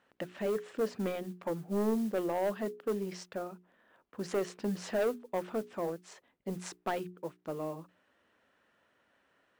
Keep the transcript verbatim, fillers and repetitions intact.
The faithless man from whom the law had released her possessed himself of her thoughts in spite of the law.